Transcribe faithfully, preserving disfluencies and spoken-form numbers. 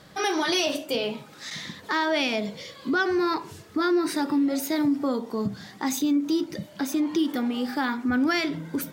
No me moleste. A ver, vamos, vamos a conversar un poco. Asientito, asientito, mi hija. Manuel, usted